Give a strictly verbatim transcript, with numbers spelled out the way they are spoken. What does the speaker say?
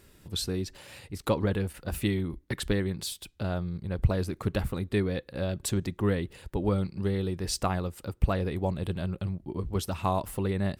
Obviously, he's, he's got rid of a few experienced, um, you know, players that could definitely do it uh, to a degree, but weren't really the style of, of player that he wanted, and, and, and was the heart fully in it.